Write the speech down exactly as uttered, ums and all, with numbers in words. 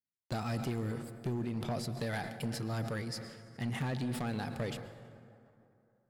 that idea of building parts of their app into libraries, and how do you find that approach?